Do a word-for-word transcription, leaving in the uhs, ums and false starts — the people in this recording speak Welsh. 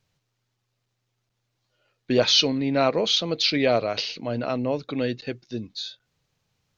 Buaswn i'n aros am y tri arall, mae'n anodd gwneud hebddynt.